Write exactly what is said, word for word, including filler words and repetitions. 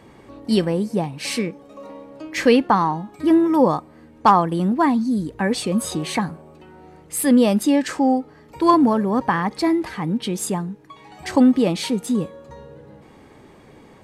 以为掩饰。垂宝璎珞，宝铃万亿而悬其上，四面皆出多摩罗跋旃檀之香，充遍世界。